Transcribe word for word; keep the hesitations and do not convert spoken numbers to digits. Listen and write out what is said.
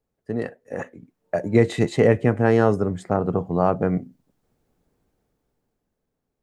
Seni e, e, geç şey erken falan yazdırmışlardır okula. Ben